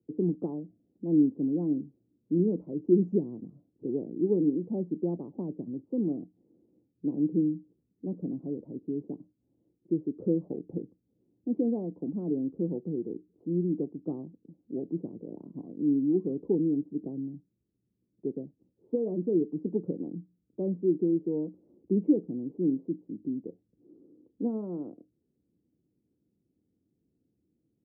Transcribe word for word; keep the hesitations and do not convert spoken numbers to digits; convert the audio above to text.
这么高，那你怎么样？你没有台阶下嘛，对不对？如果你一开始不要把话讲得这么难听，那可能还有台阶下，就是柯侯配。那现在恐怕连柯侯配的几率都不高，我不晓得啦哈，你如何唾面之干呢？对不对？虽然这也不是不可能，但是就是说，的确可能性是极低的。那